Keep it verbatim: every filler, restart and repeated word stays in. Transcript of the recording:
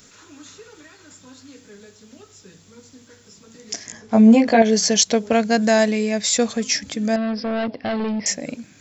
а мне кажется что прогадали я все хочу тебя называть алисой